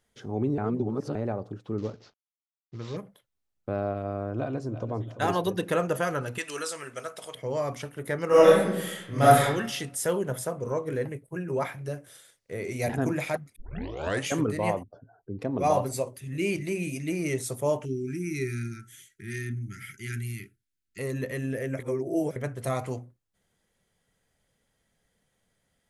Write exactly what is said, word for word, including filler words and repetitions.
عشان هو مين عنده منافسه عالي على طول طول الوقت. بالظبط. فلا لازم طبعا لا انا تحافظ ضد الكلام ده فعلا اكيد، ولازم البنات تاخد حقوقها بشكل كامل، ولكن ما تحاولش تساوي نفسها بالراجل، لان كل واحده آه، يعني احنا كل حد عايش في بنكمل الدنيا. بعض بنكمل اه بعض. بالظبط، ليه ليه ليه صفاته، ليه آه، آه، يعني ال- ال- الحقوق والواجبات بتاعته.